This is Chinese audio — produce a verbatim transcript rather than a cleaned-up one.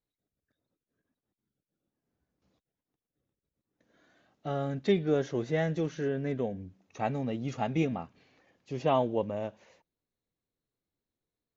嗯，这个首先就是那种传统的遗传病嘛，就像我们